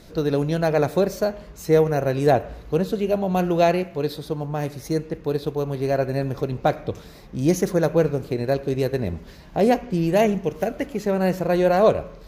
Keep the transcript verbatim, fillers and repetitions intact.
de la unión haga la fuerza sea una realidad. Con eso llegamos a más lugares, por eso somos más eficientes, por eso podemos llegar a tener mejor impacto. Y ese fue el acuerdo en general que hoy día tenemos. Hay actividades importantes que se van a desarrollar ahora.